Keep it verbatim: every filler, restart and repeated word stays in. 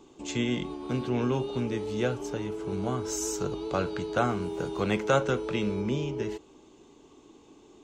ci într-un loc unde viața e frumoasă, palpitantă, conectată prin mii de